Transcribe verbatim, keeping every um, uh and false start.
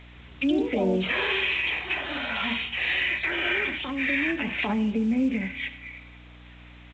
You finished. I finally made it. I finally made it.